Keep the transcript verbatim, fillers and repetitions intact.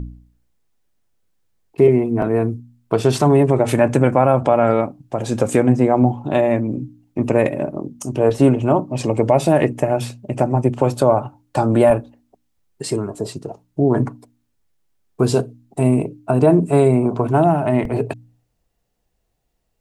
Qué bien, Adrián. Pues eso está muy bien porque al final te prepara para, para situaciones, digamos, eh, impre- impredecibles, ¿no? O sea, lo que pasa, estás, estás más dispuesto a cambiar si lo necesitas. Muy bien. Pues, eh, Adrián, eh, pues nada, eh,